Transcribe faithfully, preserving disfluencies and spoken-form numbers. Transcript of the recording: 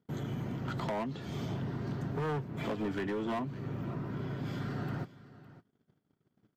I can't. Oh. Got any videos on?